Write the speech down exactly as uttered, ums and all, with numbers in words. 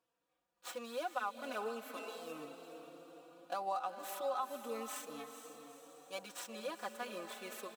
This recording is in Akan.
Kyiniiɛ baako na ɛwɔ mfoni yi mu. Ɛwɔ ahosuo ahodoɔ nsia. Yɛde kyiniiɛ kata yɛn hwɛ so